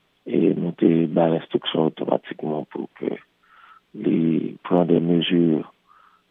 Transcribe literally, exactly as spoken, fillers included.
et monter la restriction automatiquement pour que les prendre des mesures